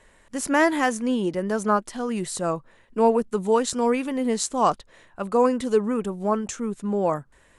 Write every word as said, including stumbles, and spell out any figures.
This man has need, and does not tell you so, nor with the voice, nor even in his thought, of going to the root of one truth more.